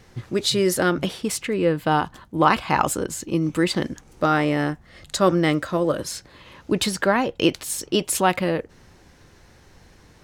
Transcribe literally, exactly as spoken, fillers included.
which is um, a history of uh, lighthouses in Britain by uh, Tom Nankolis, which is great. It's it's like a